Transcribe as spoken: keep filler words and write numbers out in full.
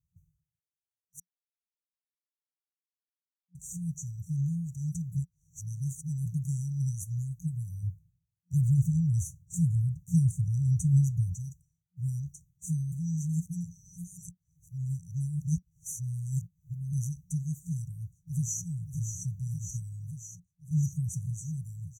Fortune, he moved into Britain's management of the game in his new career. Everything was figured carefully into his budget. Rent, food, and everything. So, visit to the theater, the show, the show, the show, the course of his readings.